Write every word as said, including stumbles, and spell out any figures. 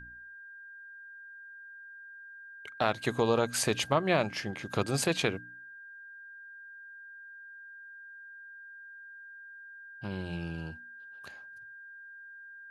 Erkek olarak seçmem yani çünkü kadın seçerim. Hmm.